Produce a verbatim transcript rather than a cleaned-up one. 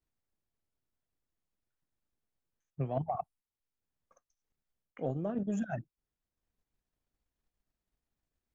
Valla onlar güzel.